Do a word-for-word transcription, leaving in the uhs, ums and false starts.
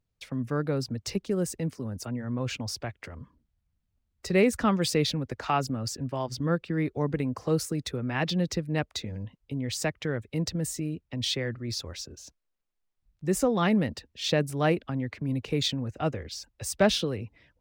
from Virgo's meticulous influence on your emotional spectrum. Today's conversation with the cosmos involves Mercury orbiting closely to imaginative Neptune in your sector of intimacy and shared resources. This alignment sheds light on your communication with others, especially